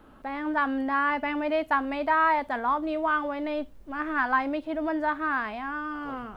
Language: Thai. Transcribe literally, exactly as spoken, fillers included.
แป้งจำได้แป้งไม่ได้จำไม่ได้แต่รอบนี้วางไว้ในมหาลัยไม่คิดว่ามันจะหายอ่ะ